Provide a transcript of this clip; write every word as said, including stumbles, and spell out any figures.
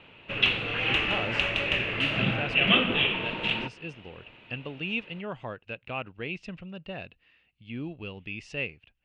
Because you confess with your mouth that Jesus is Lord, and believe in your heart that God raised him from the dead, you will be saved.